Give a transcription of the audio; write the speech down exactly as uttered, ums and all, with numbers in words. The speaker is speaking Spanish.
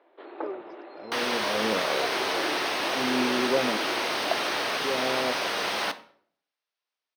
A ver, a ver, a ver. Y bueno, ya